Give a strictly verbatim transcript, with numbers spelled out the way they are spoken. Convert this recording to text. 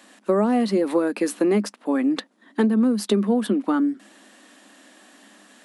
Variety of work is the next point, and a most important one.